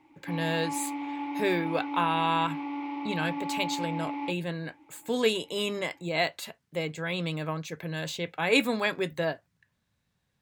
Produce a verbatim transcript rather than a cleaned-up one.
entrepreneurs who are, you know, potentially not even fully in yet. They're dreaming of entrepreneurship. I even went with the